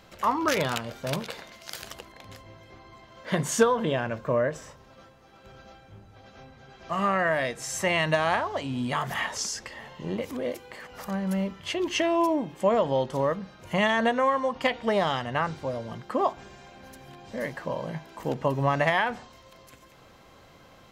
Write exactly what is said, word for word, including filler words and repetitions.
Umbreon, I think. And Sylveon, of course. Alright, Sandile, Yamask, Litwick, Primate, Chinchou, Foil Voltorb, and a normal Kecleon, a non-foil one. Cool. Very cool. They're cool Pokemon to have.